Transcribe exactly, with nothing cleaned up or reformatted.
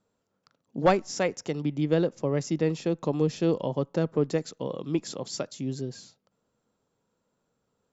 White sites can be developed for residential commercial or hotel projects or a mix of such uses